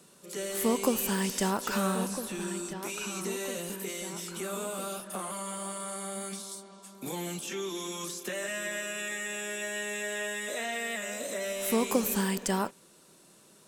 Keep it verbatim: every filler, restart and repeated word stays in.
Vocalfy dot com. Vocalfy dot com.